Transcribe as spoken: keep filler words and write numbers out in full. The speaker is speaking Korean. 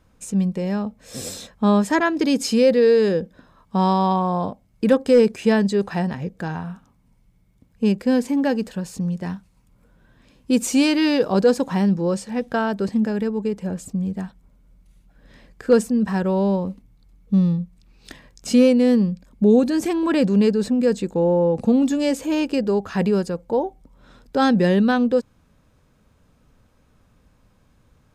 말씀인데요. 어, 사람들이 지혜를 어, 이렇게 귀한 줄 과연 알까? 예, 그 생각이 들었습니다. 이 지혜를 얻어서 과연 무엇을 할까도 생각을 해보게 되었습니다. 그것은 바로 음, 지혜는 모든 생물의 눈에도 숨겨지고 공중의 새에게도 가리워졌고 또한 멸망도